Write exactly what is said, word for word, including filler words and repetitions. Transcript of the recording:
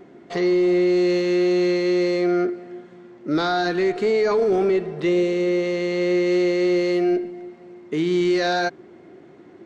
مالك يوم الدين إياك